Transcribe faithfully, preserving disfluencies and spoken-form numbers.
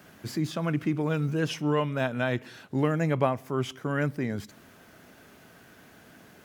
to see so many people in this room that night learning about First Corinthians.